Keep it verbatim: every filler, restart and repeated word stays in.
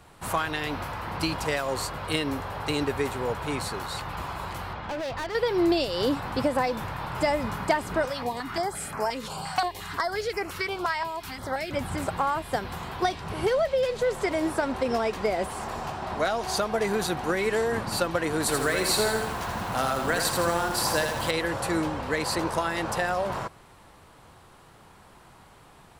finite details in the individual pieces. Okay, other than me, because I de- desperately want this, like, I wish it could fit in my office, right? It's just awesome. Like, who would be interested in something like this? Well, somebody who's a breeder, somebody who's a racer, uh, restaurants that cater to racing clientele.